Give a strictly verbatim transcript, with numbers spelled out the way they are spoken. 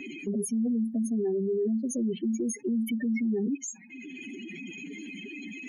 Reciben esta zona de numerosos edificios institucionales.